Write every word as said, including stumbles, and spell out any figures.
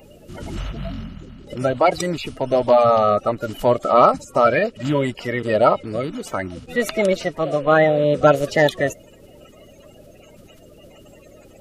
Najbardziej mi się podoba tamten Ford A, stary, Buick Riviera, no i Mustangi. Wszystkie mi się podobają i bardzo ciężko jest